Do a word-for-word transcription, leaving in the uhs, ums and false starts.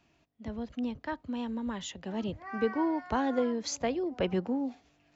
да вот мне как моя мамаша говорит бегу падаю встаю побегу